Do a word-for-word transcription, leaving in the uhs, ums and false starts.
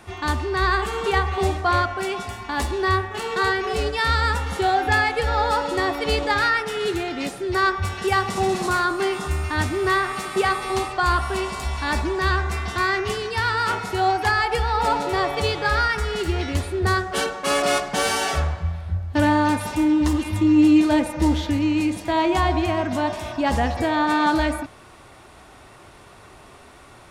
Одна я у папы, одна, а меня все зовет на свидание весна. Я у мамы одна, я у папы одна, а меня все зовет на свидание весна. Распустилась пушистая верба, я дождалась